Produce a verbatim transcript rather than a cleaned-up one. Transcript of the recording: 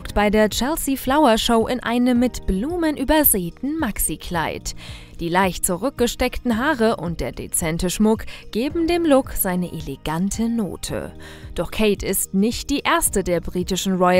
bei der Chelsea Flower Show in einem mit Blumen übersäten Maxikleid. Die leicht zurückgesteckten Haare und der dezente Schmuck geben dem Look seine elegante Note. Doch Kate ist nicht die erste der britischen Royals,